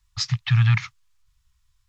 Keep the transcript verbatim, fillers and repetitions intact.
lastik türüdür.